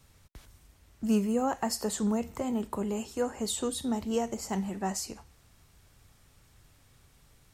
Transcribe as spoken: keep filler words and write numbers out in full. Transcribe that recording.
Vivió hasta su muerte en el Colegio Jesús María de San Gervasio.